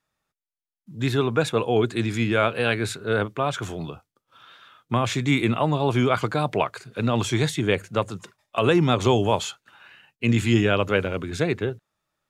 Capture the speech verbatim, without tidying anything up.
die zullen best wel ooit in die vier jaar ergens uh, hebben plaatsgevonden. Maar als je die in anderhalf uur achter elkaar plakt en dan de suggestie wekt dat het alleen maar zo was in die vier jaar dat wij daar hebben gezeten,